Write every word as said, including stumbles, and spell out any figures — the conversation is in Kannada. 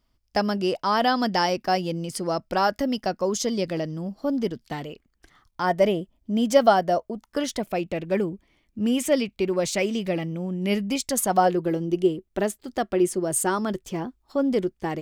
ತಮಗೆ ಆರಾಮದಾಯಕ ಎನ್ನಿಸುವ ಪ್ರಾಥಮಿಕ ಕೌಶಲ್ಯಗಳನ್ನು ಹೊಂದಿರುತ್ತಾರೆ, ಆದರೆ ನಿಜವಾದ ಉತ್ಕೃಷ್ಟ ಫೈಟರ್‌ಗಳು ಮೀಸಲಿಟ್ಟಿರುವ ಶೈಲಿಗಳನ್ನು ನಿರ್ದಿಷ್ಟ ಸವಾಲುಗಳೊಂದಿಗೆ ಪ್ರಸ್ತುತಪಡಿಸುವ ಸಾಮರ್ಥ್ಯ ಹೊಂದಿರುತ್ತಾರೆ.